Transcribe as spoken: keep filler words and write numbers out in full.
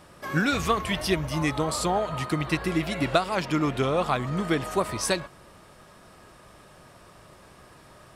Le vingt-huitième dîner dansant du comité Télévis des barrages de l'Odeur a une nouvelle fois fait salle.